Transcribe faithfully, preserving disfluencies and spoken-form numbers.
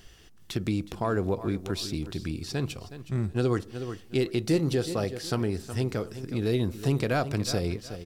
to be part of what we perceive to be essential. Mm. In other words, it, it didn't just like somebody think of, you know, they didn't think it up and say,